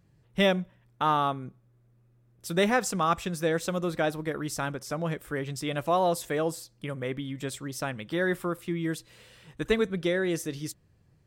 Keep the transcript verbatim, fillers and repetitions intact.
him. Um, so they have some options there. Some of those guys will get re-signed, but some will hit free agency. And if all else fails, you know, maybe you just re-sign McGarry for a few years. The thing with McGarry is that he's